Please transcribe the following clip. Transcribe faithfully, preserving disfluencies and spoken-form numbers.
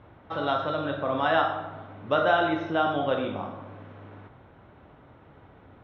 सल्लल्लाहु अलैहि वसल्लम ने फरमाया, बदाल इस्लाम गरीबा,